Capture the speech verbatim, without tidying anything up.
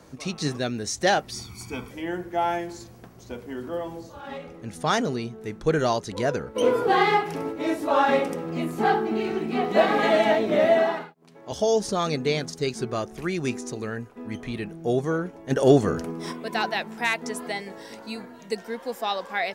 teaches them the steps. Step here, guys. Step here, girls. And finally, they put it all together. It's black, it's white, it's something you to get down, yeah, yeah. A whole song and dance takes about three weeks to learn, repeated over and over. Without that practice, then you the group will fall apart.